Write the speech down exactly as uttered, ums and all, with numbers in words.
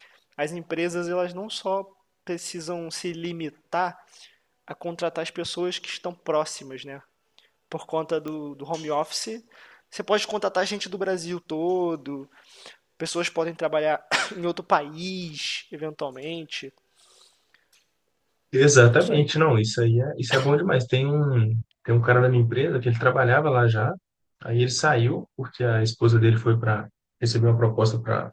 As empresas, elas não só precisam se limitar a contratar as pessoas que estão próximas, né? Por conta do, do home office, você pode contratar gente do Brasil todo, pessoas podem trabalhar em outro país, eventualmente. Exatamente, não, isso aí é, isso é bom demais. Tem um, tem um cara da minha empresa que ele trabalhava lá já, aí ele saiu porque a esposa dele foi para receber uma proposta para